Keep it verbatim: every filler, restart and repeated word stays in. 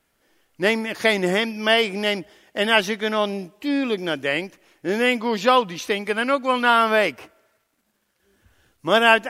Neem geen hemd mee. Neem... En als ik er nog natuurlijk naar denk, dan denk ik, hoezo, die stinken dan ook wel na een week. Maar uit,